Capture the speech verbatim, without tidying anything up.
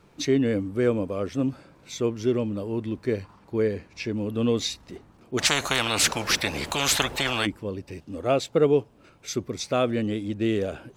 Cijenujem veoma važnom s obzirom na odluke koje ćemo donositi. Očekujem na skupštini konstruktivno i kvalitetnu raspravu, suprotstavljanje ideja